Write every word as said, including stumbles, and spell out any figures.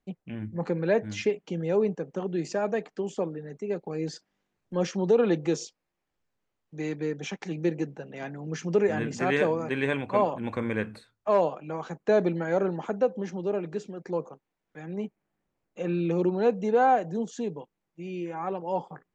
امم. المكملات امم. شيء كيميائي انت بتاخده يساعدك توصل لنتيجه كويسه، مش مضر للجسم ب- ب- بشكل كبير جدا يعني، ومش مضر دي يعني دي ساعات اللي هي لو دي اللي هي المكم- اه المكملات. اه لو اخدتها بالمعيار المحدد مش مضره للجسم اطلاقا، فاهمني. الهرمونات دي بقى دي مصيبه، دي عالم اخر.